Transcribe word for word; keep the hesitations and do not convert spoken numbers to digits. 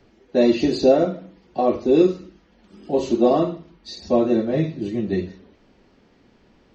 değişirse artık o sudan istifade etmek düzgün değil.